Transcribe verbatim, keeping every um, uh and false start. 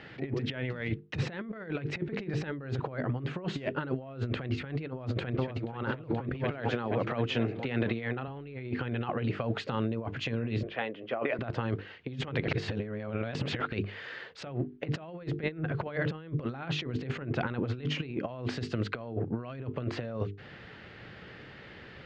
into January. December, like typically December is a quieter month for us, yeah. and it was in twenty twenty and it was in twenty twenty-one. And when people are, you know, approaching the end of the year, not only are you kind of not really focused on new opportunities and changing jobs yeah. at that time, you just want to get this salary out of it specifically. So it's always been a quieter time, but last year was different, and it was literally all systems go right up until